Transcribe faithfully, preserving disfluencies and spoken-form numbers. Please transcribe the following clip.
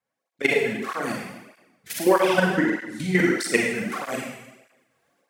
They've been praying. four hundred years they've been praying.